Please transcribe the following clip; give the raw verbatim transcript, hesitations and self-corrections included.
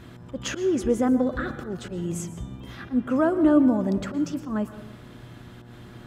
The trees resemble apple trees and grow no more than twenty-five